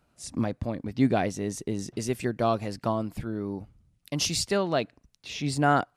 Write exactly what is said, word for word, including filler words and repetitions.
my point with you guys is is is if your dog has gone through, and she's still like she's not